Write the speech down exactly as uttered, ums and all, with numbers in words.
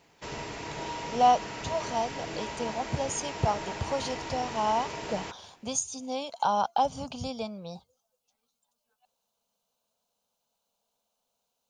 La tourelle était remplacée par des projecteurs à arc destinés à aveugler l'ennemi.